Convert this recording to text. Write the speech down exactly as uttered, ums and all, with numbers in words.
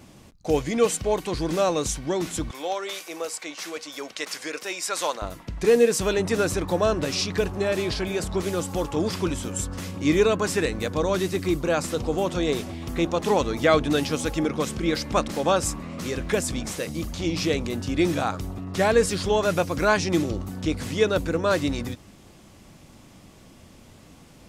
Kovinio sporto žurnalas Road to Glory ima skaičiuoti jau ketvirtąjį sezoną. Treneris Valentinas ir komanda šįkart neria į šalies kovinio sporto užkulisius ir yra pasirengę parodyti, kaip bręsta kovotojai, kaip atrodo jaudinančios akimirkos prieš pat kovas ir kas vyksta iki žengiant į ringą. Kelias į šlovę be pagražinimų. Kiekvieną pirmadienį